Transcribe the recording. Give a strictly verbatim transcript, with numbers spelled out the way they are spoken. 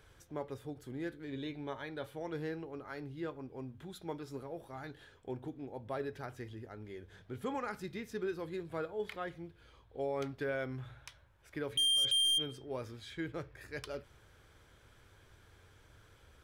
mal, ob das funktioniert. Wir legen mal einen da vorne hin und einen hier und, und pusten mal ein bisschen Rauch rein und gucken, ob beide tatsächlich angehen. Mit fünfundachtzig Dezibel ist auf jeden Fall ausreichend und ähm, es geht auf jeden Fall schön ins Ohr. Es ist ein schöner Greller.